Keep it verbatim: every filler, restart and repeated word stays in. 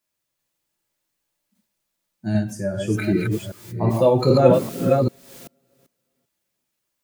Evet ya çok iyi. Hatta o kadar